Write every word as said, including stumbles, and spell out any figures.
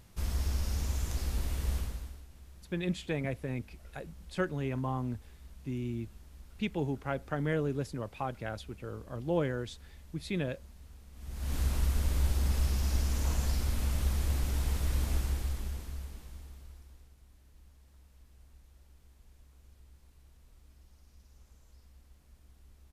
It's been interesting, I think, uh, certainly among the people who pri primarily listen to our podcast, which are, are lawyers. We've seen a